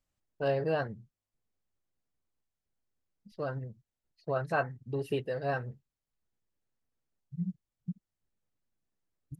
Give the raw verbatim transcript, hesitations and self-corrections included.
เลยเพื่อนสวนสวนสัตว์ดูสิตเพื่อน